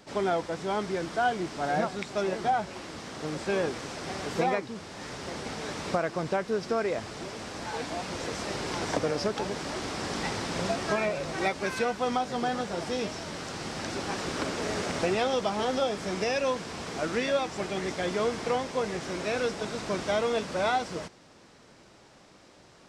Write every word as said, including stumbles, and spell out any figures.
Con la educación ambiental y para no. eso estoy acá. Entonces, venga aquí para contar tu historia. Con nosotros. Bueno, la cuestión fue más o menos así. Veníamos bajando del sendero arriba por donde cayó un tronco en el sendero, entonces cortaron el pedazo.